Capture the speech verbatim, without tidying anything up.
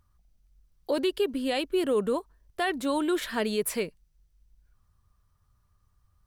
ওদিকে ভিআইপি রোডও তার জৌলুস হারিয়েছে।